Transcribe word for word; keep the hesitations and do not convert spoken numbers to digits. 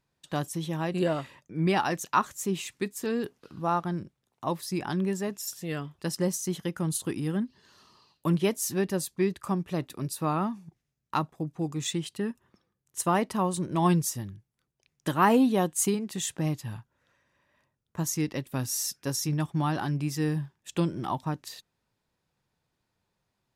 Staatssicherheit. Ja. Mehr als achtzig Spitzel waren auf sie angesetzt. Ja. Das lässt sich rekonstruieren. Und jetzt wird das Bild komplett. Und zwar, apropos Geschichte, zweitausendneunzehn, drei Jahrzehnte später, passiert etwas, das sie nochmal an diese Stunden auch hat